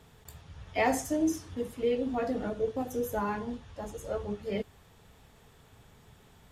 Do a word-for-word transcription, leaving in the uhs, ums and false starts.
Erstens, wir pflegen heute in Europa zu sagen, das ist europäisch.